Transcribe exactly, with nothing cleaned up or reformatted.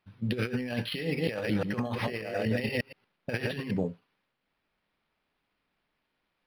Devenu inquiet, car il commençait à aimer, avait tenu bon.